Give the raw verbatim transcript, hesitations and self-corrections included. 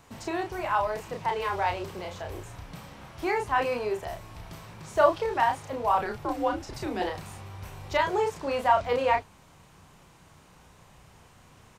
two to three hours depending on riding conditions. Here's how you use it. Soak your vest in water for one to two minutes. Gently squeeze out any excess